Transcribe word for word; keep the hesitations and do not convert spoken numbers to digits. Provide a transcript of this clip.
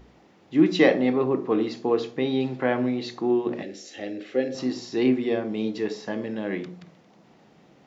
Joo Chiat Neighbourhood Police Post, Peiying Primary School and Saint Francis Xavier Major Seminary.